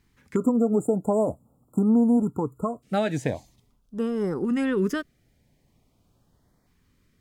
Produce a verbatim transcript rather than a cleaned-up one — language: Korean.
교통정보센터의 김민희 리포터 나와주세요. 네, 오늘 오전